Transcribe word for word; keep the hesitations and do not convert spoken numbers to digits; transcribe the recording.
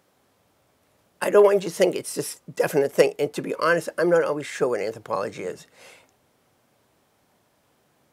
I don't want you to think it's this definite thing. And to be honest, I'm not always sure what anthropology is.